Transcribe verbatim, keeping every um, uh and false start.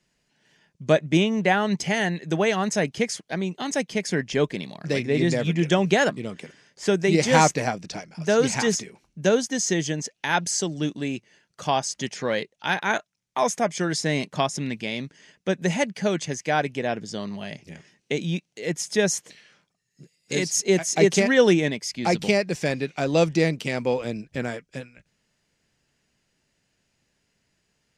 But being down ten, the way onside kicks, I mean, onside kicks are a joke anymore. They, like they just you just don't get them. You don't get them. So they you just, have to have the timeouts. Those you have dis- to. Those decisions absolutely cost Detroit. I, I I'll stop short of saying it cost them the game, but the head coach has got to get out of his own way. Yeah. It, you, it's just. It's it's I, I it's really inexcusable. I can't defend it. I love Dan Campbell, and and I and